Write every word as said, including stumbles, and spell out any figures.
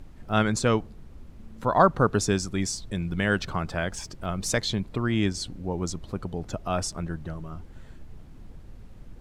Um, and so for our purposes, at least in the marriage context, um, Section three is what was applicable to us under DOMA.